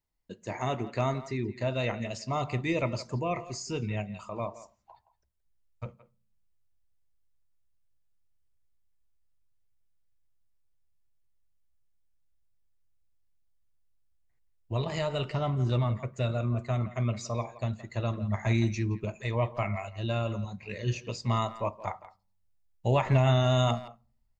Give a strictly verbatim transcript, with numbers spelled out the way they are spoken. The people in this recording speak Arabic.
الاتحاد وكانتي وكذا، يعني اسماء كبيره بس كبار في السن يعني خلاص. والله هذا الكلام من زمان، حتى لما كان محمد صلاح كان في كلام انه حيجي ويوقع مع الهلال وما ادري ايش، بس ما اتوقع. هو احنا